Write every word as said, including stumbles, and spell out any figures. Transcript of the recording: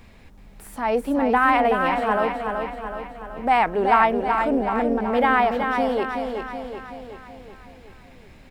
ไซส์ที่มันได้อะไรอย่างเงี้ยค่ะแล้วแบบหรือลายขึ้นแล้วมันมันไม่ได้อะค่ะพี่